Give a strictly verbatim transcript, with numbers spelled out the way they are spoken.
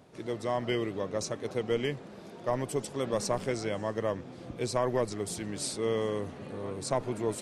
კიდევ ძალიან ბევრი გვაქვს გასაკეთებელი. Გამოცოცხლება სახეზეა, მაგრამ ეს არ გვაძლევს იმის საფუძველს,